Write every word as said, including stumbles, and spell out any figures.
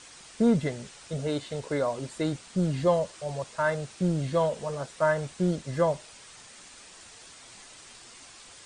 Pigeon in Haitian Creole. You say pigeon one more time, pigeon one last time, pigeon.